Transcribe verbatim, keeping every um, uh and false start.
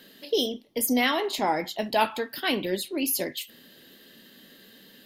Heath is now in charge of Doctor Kinder's research.